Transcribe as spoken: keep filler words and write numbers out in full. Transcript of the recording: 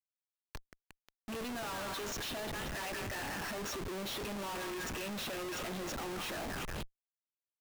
Meteorologist Chet Geiger hosts with Michigan Lottery's game shows and his own show.